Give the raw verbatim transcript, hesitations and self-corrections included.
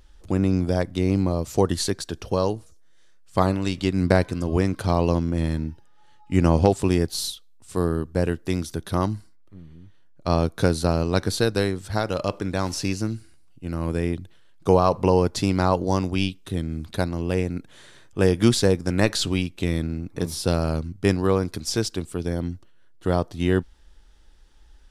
winning that game uh, forty-six to twelve, finally getting back in the win column, and you know, hopefully it's for better things to come. Because, mm-hmm. uh, uh, like I said, they've had an up and down season. You know, they go out, blow a team out one week, and kind of lay in, lay a goose egg the next week, and mm-hmm. it's uh, been real inconsistent for them throughout the year.